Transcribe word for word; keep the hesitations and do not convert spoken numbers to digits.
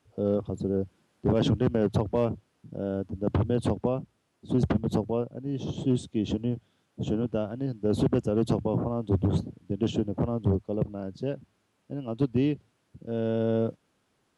가서 대화 쇼데메 촉바 더 밤에 촉바 스위스 밤에 촉바 아니 스위스기 쇼니 쇼노다 아니 더 스베 자로 촉바 하나 더 데르쇼네 하나 더 칼럽나체 아니 아주 디